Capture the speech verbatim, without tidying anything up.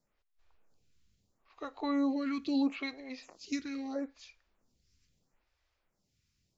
в какую валюту лучше инвестировать?